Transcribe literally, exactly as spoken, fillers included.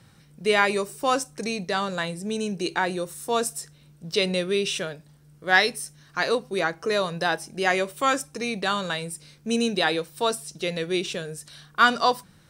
They are your first three downlines, meaning they are your first generation, right? I hope we are clear on that. They are your first three downlines, meaning they are your first generations. And of